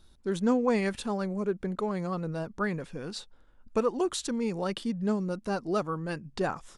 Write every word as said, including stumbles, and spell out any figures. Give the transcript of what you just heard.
There's no way of telling what had been going on in that brain of his, but it looks to me like he'd known that that lever meant death.